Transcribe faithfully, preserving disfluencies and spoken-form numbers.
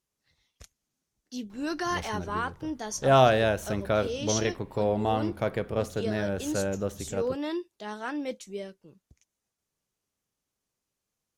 Die Bürger erwarten, dass ja, ja, sem kar bom rekel, ko imam kakšne proste dneve, se dostikrat daran mitwirken.